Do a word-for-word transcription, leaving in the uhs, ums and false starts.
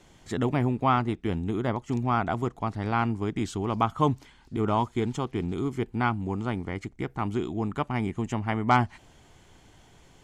Trận đấu ngày hôm qua thì tuyển nữ Đài Bắc Trung Hoa đã vượt qua Thái Lan với tỷ số là ba không. Điều đó khiến cho tuyển nữ Việt Nam muốn giành vé trực tiếp tham dự World Cup hai không hai ba.